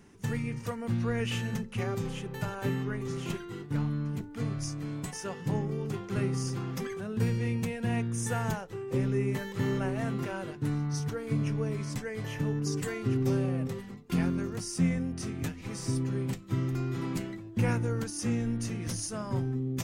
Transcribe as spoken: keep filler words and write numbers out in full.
Freed from oppression, captured by grace, shake off your boots, it's a holy place. Now living in exile, alien land, got a strange way, strange hope, strange plan. Gather us into your history, gather us into your song.